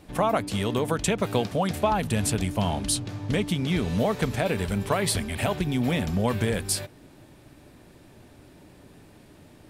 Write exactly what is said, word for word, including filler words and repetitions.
Product yield over typical point five density foams, making you more competitive in pricing and helping you win more bids.